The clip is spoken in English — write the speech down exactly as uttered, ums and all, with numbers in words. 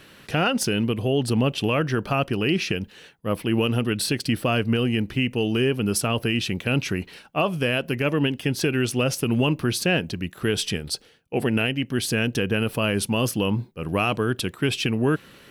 Wisconsin, but holds a much larger population. Roughly one hundred sixty-five million people live in the South Asian country. Of that, the government considers less than one percent to be Christians. Over ninety percent identify as Muslim, but Robert, a Christian worker